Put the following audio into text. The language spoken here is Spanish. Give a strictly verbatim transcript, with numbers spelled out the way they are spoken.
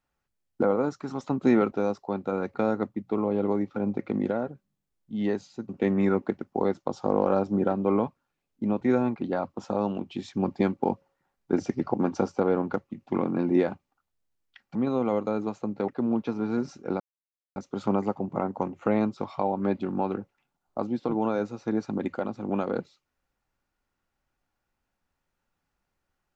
La verdad es que es bastante divertido, te das cuenta de cada capítulo hay algo diferente que mirar y es entretenido que te puedes pasar horas mirándolo y no te dan que ya ha pasado muchísimo tiempo desde que comenzaste a ver un capítulo en el día. Tu miedo, la verdad, es bastante que muchas veces la- las personas la comparan con Friends o How I Met Your Mother. ¿Has visto alguna de esas series americanas alguna vez?